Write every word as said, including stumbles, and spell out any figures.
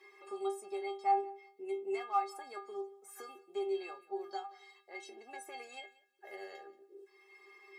yapılması gereken ne varsa yapılsın deniliyor burada. Şimdi meseleyi